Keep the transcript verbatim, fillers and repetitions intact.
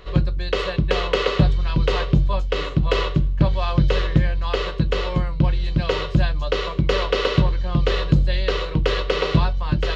but the bitch said no. That's when I was like, well, fuck you, ho. Couple hours later here, knocked at the door, and what do you know? It's that motherfucking girl. Told her come in and stay a little bit, but the Wi-Fi's